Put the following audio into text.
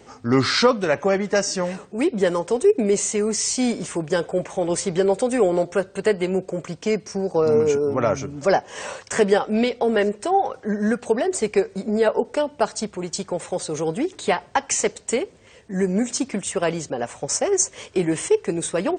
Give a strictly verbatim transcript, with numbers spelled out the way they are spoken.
Le choc de la cohabitation. Oui, bien entendu, mais c'est aussi, il faut bien comprendre aussi, bien entendu, on emploie peut-être des mots compliqués pour... Euh, je, voilà, je... voilà, très bien. Mais en même temps, le problème, c'est qu'il n'y a aucun parti politique en France aujourd'hui qui a accepté le multiculturalisme à la française et le fait que nous soyons